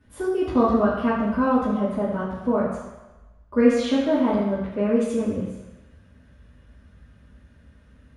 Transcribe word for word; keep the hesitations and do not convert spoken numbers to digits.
Sylvia told her what Captain Carleton had said about the forts. Grace shook her head and looked very serious.